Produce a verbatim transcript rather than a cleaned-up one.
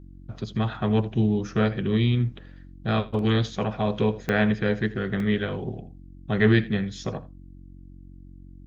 تسمعها برضو شوية حلوين. لا، أغنية الصراحة تحفة يعني، فيها فكرة جميلة وعجبتني يعني الصراحة.